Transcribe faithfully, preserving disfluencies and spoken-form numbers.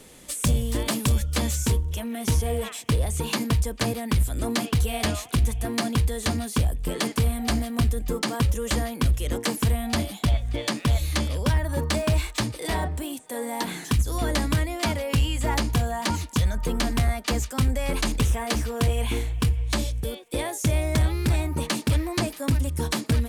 Sí, me gusta así que me cele. Tú haces el macho pero en el fondo me quiere. Tú estás tan bonito, yo no sé a qué le temes. Me monto en tu patrulla y no quiero que frene. Guárdate la pistola, subo la mano y me revisa toda. Yo no tengo nada que esconder, deja de joder. Tú te haces la mente, yo no me complico.